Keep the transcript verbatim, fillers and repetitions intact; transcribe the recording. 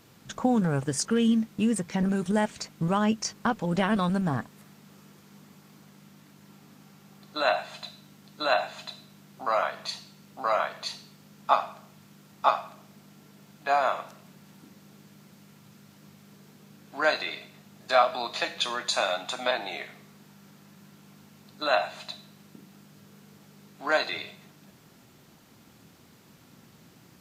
corner of the screen, user can move left, right, up or down on the map. Left, left, right, right, up, up, down. Ready, double click to return to menu. Left. Ready.